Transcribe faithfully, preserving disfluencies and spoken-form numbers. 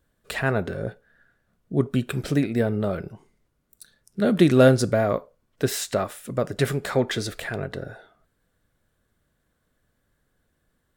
Canada would be completely unknown. Nobody learns about this stuff, about the different cultures of Canada.